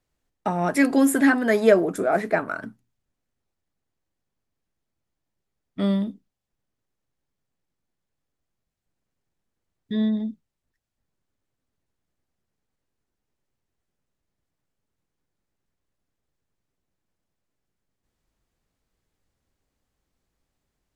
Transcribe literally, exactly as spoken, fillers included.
哦，这个公司他们的业务主要是干嘛？嗯嗯